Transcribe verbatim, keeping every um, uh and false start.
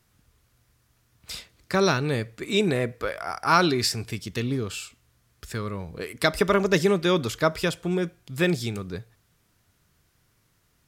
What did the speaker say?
Καλά, ναι. Είναι άλλη συνθήκη τελείως, θεωρώ. Κάποια πράγματα γίνονται όντως, κάποια ας πούμε δεν γίνονται.